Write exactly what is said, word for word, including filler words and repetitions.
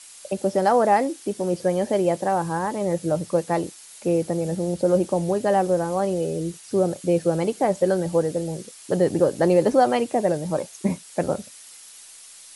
En cuestión laboral, tipo, mi sueño sería trabajar en el zoológico de Cali, que también es un zoológico muy galardonado a nivel Sudam- de Sudamérica, es de los mejores del mundo. Bueno, digo, a nivel de Sudamérica es de los mejores, perdón.